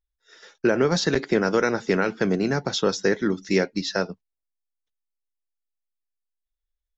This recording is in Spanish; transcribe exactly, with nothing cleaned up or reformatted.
La nueva seleccionadora nacional femenina pasó a ser Lucía Guisado.